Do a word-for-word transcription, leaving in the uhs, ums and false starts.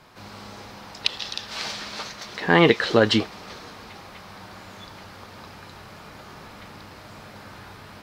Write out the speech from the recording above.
kind of kludgy.